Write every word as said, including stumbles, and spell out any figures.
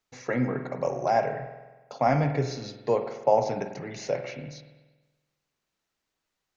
framework of a ladder. Climacus's book falls into three sections.